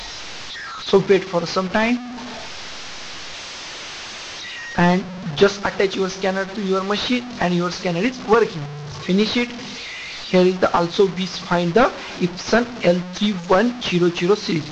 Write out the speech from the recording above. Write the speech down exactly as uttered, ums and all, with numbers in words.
So wait for some time and just attach your scanner to your machine and your scanner is working. Finish it. Here is the also we find the Epson L three one zero zero series.